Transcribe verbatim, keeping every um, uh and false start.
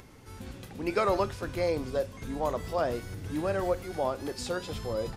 When you go to look for games that you want to play, you enter what you want, and it searches for it,